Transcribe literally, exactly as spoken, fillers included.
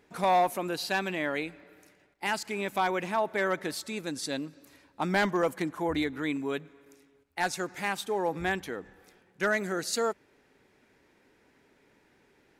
Call from the seminary asking if I would help Erica Stevenson, a member of Concordia Greenwood, as her pastoral mentor during her service.